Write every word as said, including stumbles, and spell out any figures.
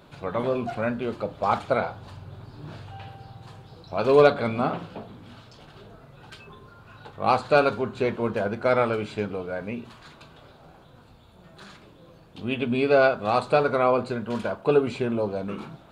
federal front యొక్క పాత్ర పదవుల కన్నా రాష్ట్రాలకు వచ్చేటువంటి అధికారాల విషయంలో కానీ వీటి మీద రాష్ట్రాలకు రావాల్సినటువంటి హక్కుల విషయంలో కానీ